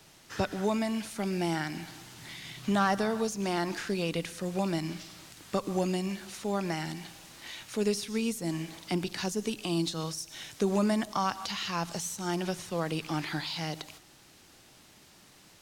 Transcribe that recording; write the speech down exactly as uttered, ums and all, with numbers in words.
but woman from man. Neither was man created for woman, but woman for man. For this reason, and because of the angels, the woman ought to have a sign of authority on her head.